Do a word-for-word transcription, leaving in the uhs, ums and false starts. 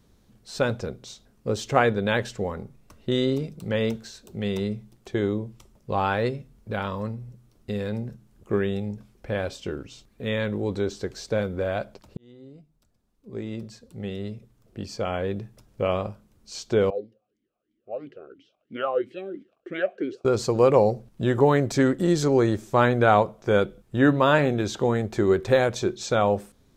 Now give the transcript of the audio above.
sentence. Let's try the next one. He makes me to lie down in green pastures. And we'll just extend that. He leads me beside the still waters. Now, if you practice this a little, you're going to easily find out that your mind is going to attach itself